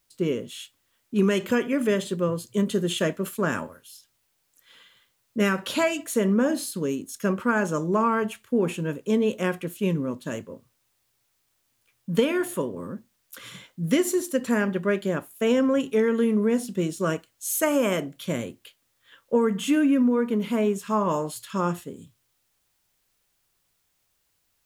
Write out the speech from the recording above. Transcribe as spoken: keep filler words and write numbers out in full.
dish. You may cut your vegetables into the shape of flowers. Now, cakes and most sweets comprise a large portion of any after-funeral table. Therefore, this is the time to break out family heirloom recipes like sad cake or Julia Morgan Hayes Hall's toffee.